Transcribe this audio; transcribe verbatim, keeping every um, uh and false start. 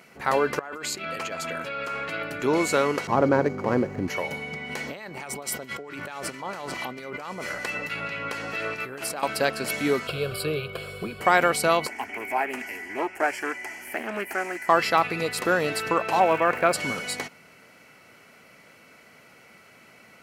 power driver seat adjuster, dual zone automatic climate control, and has less than forty thousand miles on the odometer. Here at South Texas Buick G M C, we pride ourselves on providing a low-pressure, family-friendly car shopping experience for all of our customers.